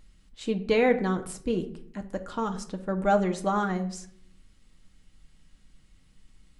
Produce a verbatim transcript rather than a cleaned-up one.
She dared not speak at the cost of her brothers' lives.